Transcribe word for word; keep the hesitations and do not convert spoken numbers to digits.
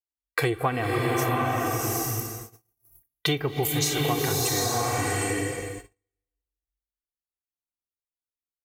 可以关两个部分。第一个部分是观感觉，